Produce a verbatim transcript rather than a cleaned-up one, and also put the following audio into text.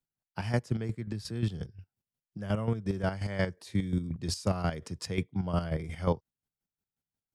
I had to make a decision. Not only did I have to decide to take my health